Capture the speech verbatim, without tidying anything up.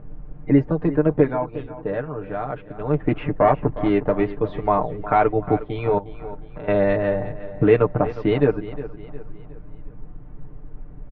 Eles estão tentando pegar alguém interno já, acho que não efetivar, porque talvez fosse uma, um cargo um pouquinho é, pleno para sênior.